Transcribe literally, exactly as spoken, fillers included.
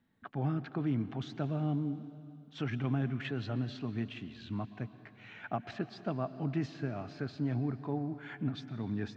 K pohádkovým postavám, což do mé duše zaneslo větší zmatek, a představa Odysea se Sněhurkou na Staroměstském